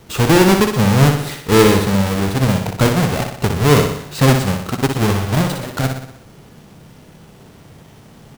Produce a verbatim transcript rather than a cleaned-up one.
初動の時に、えー、その要するに国会議員であっても被災地の空気を